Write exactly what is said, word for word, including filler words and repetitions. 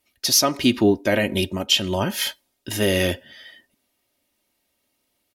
to some people, they don't need much in life. They're